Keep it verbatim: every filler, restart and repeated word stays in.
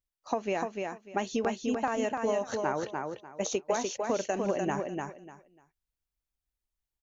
Cofia, Cofia, mae hi wedi dau o'r gloch nawr, felly gwell cwrdd â nhw yna.